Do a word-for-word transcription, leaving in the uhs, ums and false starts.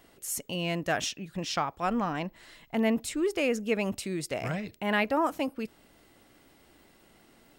and uh, sh- you can shop online. And then Tuesday is Giving Tuesday. Right. And I don't think we